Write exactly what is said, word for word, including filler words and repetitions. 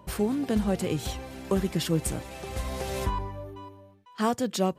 Phon bin heute ich, Ulrike Schulze. Harte Job,